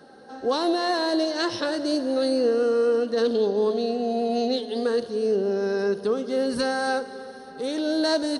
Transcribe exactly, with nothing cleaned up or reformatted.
وما لأحد عنده من نعمة تجزى إلا